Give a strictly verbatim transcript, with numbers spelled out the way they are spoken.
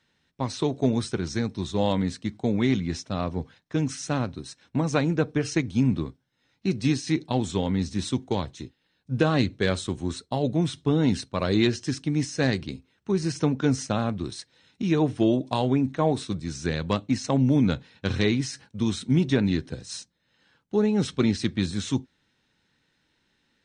Passou com os trezentos homens que com ele estavam, cansados, mas ainda perseguindo. E disse aos homens de Sucote: Dai, peço-vos, alguns pães para estes que me seguem, pois estão cansados. E eu vou ao encalço de Zeba e Salmuna, reis dos midianitas. Porém os príncipes de Sucote